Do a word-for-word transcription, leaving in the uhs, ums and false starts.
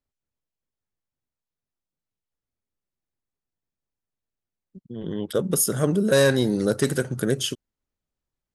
مم، طب بس الحمد لله يعني نتيجتك ما كانتش